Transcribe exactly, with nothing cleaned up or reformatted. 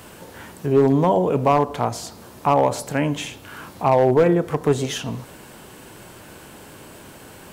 will know about us, our strengths, our value proposition.